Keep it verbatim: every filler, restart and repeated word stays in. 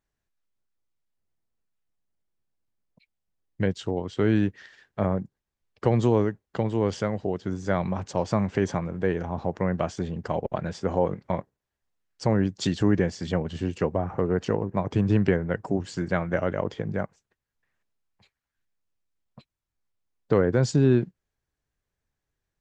没错，所以呃，工作工作的生活就是这样嘛，早上非常的累，然后好不容易把事情搞完的时候，哦，终于挤出一点时间，我就去酒吧喝个酒，然后听听别人的故事，这样聊一聊天，这样子。对，但是